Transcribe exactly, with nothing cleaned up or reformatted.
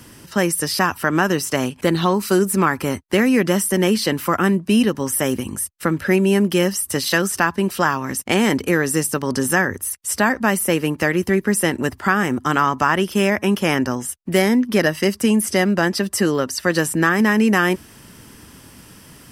place to shop for Mother's Day than Whole Foods Market. They're your destination for unbeatable savings, from premium gifts to show-stopping flowers and irresistible desserts. Start by saving thirty-three percent with Prime on all body care and candles. Then get a fifteen-stem bunch of tulips for just nine ninety-nine.